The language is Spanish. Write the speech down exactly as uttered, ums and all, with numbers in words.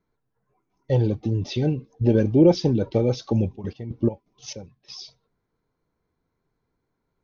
En la tinción de verduras enlatadas como por ejemplo guisantes.